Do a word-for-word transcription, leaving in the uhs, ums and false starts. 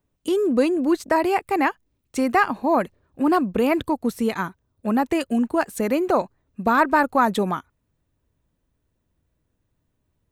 ᱤᱧ ᱵᱟᱹᱧ ᱵᱩᱡᱷ ᱫᱟᱲᱮᱭᱟᱜ ᱠᱟᱱᱟ ᱪᱮᱫᱟᱜ ᱦᱚᱲ ᱚᱱᱟ ᱵᱨᱮᱱᱰ ᱠᱚ ᱠᱩᱥᱤᱭᱟᱜᱼᱟ ᱚᱱᱟᱛᱮ ᱩᱱᱠᱩᱣᱟᱜ ᱥᱮᱹᱨᱮᱹᱧ ᱫᱚ ᱵᱟᱨ ᱵᱟᱨ ᱠᱚ ᱟᱸᱡᱚᱢᱟ ᱾